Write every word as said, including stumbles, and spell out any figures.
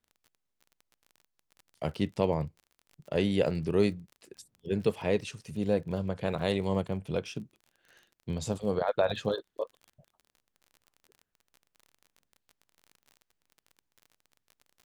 اكيد طبعا. اي اندرويد استخدمته في حياتي شفت فيه لاج، مهما كان عالي ومهما كان فلاج شيب، المسافه ما بيعدي عليه شويه وقت.